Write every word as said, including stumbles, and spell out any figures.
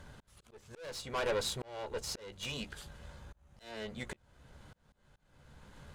with this, you might have a small, let's say a Jeep, and you could